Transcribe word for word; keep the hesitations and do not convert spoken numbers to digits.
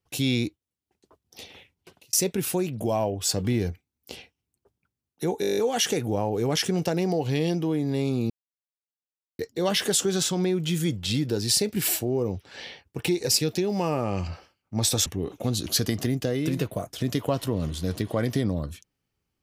que, que sempre foi igual, sabia? Eu, eu acho que é igual. Eu acho que não tá nem morrendo e nem... Eu acho que as coisas são meio divididas e sempre foram. Porque, assim, eu tenho uma, uma situação... Quando você tem trinta e... trinta e quatro. trinta e quatro anos, né? Eu tenho quarenta e nove.